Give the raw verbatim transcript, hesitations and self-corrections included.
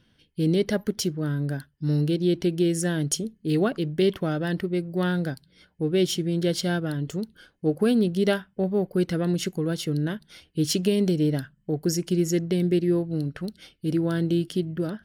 eneetaputibwanga mu ngeri etegeeza nti ewa ebbeetu abantu b'eggwanga oba ekibinja ky'abantu okwenyigira oba okwetaba mu kikolwa kyonna ekigenderera okuzikiriza eddembe ly'obuntu eriwandiikiddwa